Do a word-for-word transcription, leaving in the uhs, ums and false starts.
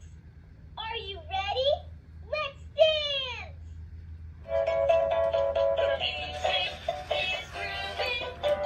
Are you ready? Let's dance! The music is grooving.